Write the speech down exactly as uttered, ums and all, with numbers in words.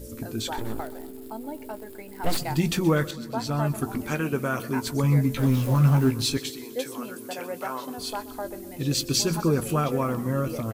of black carbon. Unlike other greenhouse gases, D two X is designed for competitive athletes weighing between one hundred sixty and two hundred ten pounds. It is specifically a flat water marathon.